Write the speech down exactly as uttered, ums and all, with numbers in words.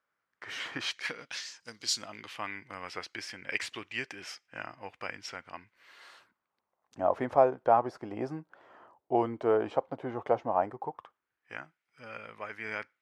Geschichte ein bisschen angefangen, äh, was heißt bisschen, explodiert ist, ja, auch bei Instagram. Ja, auf jeden Fall, da habe ich es gelesen und äh, ich habe natürlich auch gleich mal reingeguckt. Ja, äh, weil wir ja